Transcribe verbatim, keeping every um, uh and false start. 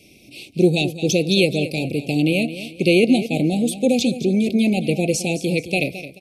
Druhá v pořadí je Velká Británie, kde jedna farma hospodaří průměrně na devadesáti hektarech.